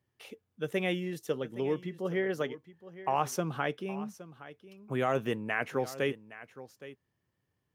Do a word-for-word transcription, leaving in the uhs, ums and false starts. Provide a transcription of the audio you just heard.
the thing I use to like lure people here is like awesome hiking. Awesome hiking. We are the natural state. Natural state.